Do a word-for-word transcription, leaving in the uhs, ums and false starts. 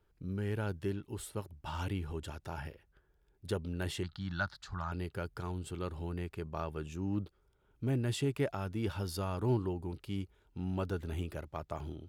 میرا دل اس وقت بھاری ہو جاتا ہے جب نشے کی لت چھڑانے کا کونسلر ہونے کے باوجود میں نشے کے عادی ہزاروں لوگوں کی مدد نہیں کر پاتا ہوں۔